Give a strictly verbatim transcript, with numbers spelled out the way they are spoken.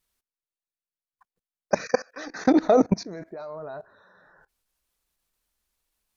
No, non ci mettiamo là.